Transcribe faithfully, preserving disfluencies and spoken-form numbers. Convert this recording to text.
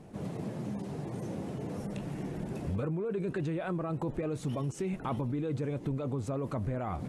Bermula dengan kejayaan merangkul Piala Subangsih apabila jaringan tunggal Gonzalo Cabrera